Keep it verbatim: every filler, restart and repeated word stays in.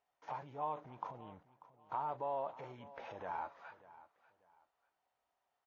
فریاد میکنیم ابا ای پدر.